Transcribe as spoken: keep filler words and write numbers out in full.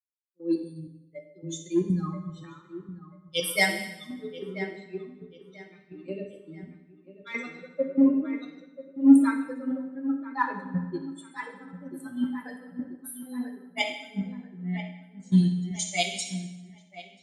Foi, uns três anos já. Essa é a vida, essa é a carreira, essa é a carreira. Mas eu estou muito mais começar fazendo uma faculdade, porque os caras estão pensando em fazer uma técnica, né? De estética.